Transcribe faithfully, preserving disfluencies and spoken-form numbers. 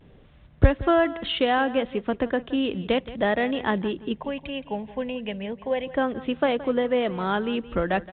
ޕްރެފަރޑް ޝެއަރގެ ސިފަތަކަކީ ޑެޓް ދަރަނި އަދި އިކުއިޓީ ކުންފުނީގެ މިލްކުވެރިކަން ސިފަ އެކުލެވޭ މާލީ ޕްރޮޑަކްޓް